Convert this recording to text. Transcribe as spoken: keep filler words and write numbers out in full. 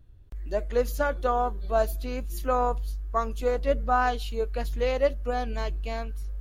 The cliffs are topped by steep slopes punctuated by sheer castellated granite camps.